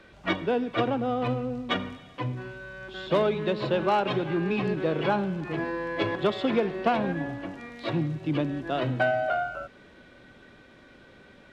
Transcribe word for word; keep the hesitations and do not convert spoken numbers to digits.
del Paraná. Soy de ese barrio de humilde rango, yo soy el tango sentimental.